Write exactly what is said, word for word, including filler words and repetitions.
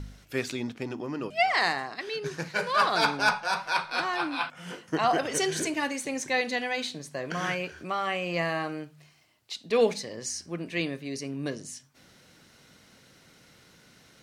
Fiercely independent woman? Or yeah, I mean, come on. um, it's interesting how these things go in generations, though. My my um, daughters wouldn't dream of using ms.